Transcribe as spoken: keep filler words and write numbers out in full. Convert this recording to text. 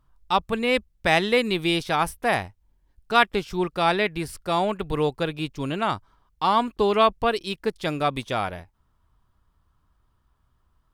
अपने पैह्‌ले निवेश आस्तै घट्ट शुल्क आह्‌ले डिस्काउंट ब्रोकर गी चुनना आमतौरा पर इक चंगा बिचार ऐ।